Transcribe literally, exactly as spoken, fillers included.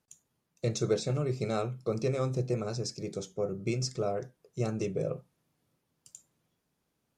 En su versión original, contiene once temas escritos por Vince Clarke y Andy Bell.